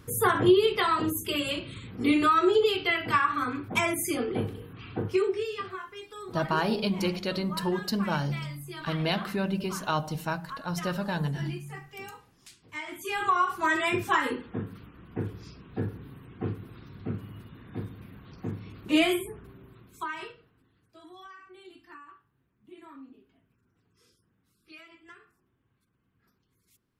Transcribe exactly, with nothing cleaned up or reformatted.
सभी टर्म्स के डिनोमिनेटर का हम एलसीएम लेंगे, क्योंकि यहाँ पे तो Dabei entdeckt er den toten Wald, ein merkwürdiges Artefakt aus der Vergangenheit. LCM of one and five is five, तो वो आपने लिखा डिनोमिनेटर। क्लियर इतना?